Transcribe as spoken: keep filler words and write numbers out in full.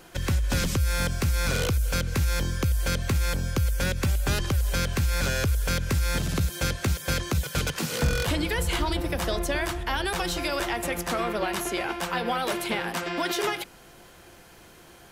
Can you guys help me pick a filter? I don't know if I should go with X X Pro or Valencia. I want to look tan. What should my